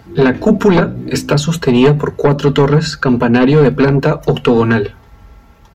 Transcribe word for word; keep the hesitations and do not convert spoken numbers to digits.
La cúpula está sostenida por cuatro torres campanario de planta octogonal.